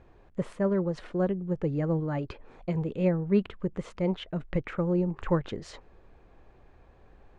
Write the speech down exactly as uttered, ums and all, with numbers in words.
The cellar was flooded with a yellow light, and the air reeked with the stench of petroleum torches.